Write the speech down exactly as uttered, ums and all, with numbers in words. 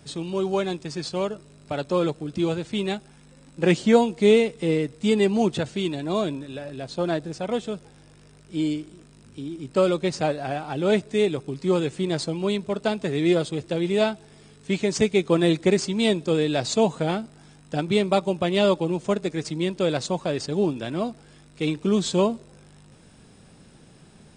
Es un muy buen antecesor para todos los cultivos de fina, región que eh, tiene mucha fina, ¿no? En la, la zona de Tres Arroyos y, y, y todo lo que es a, a, al oeste, los cultivos de fina son muy importantes debido a su estabilidad. Fíjense que con el crecimiento de la soja también va acompañado con un fuerte crecimiento de la soja de segunda, ¿no? Que incluso